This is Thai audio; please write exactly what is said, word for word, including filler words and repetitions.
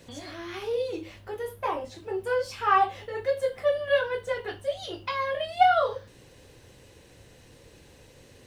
ใช่ก็จะแต่งชุดเป็นเจ้าชายแล้วก็จะขึ้นเรือมาเจอกับเจ้าหญิงแอเรียล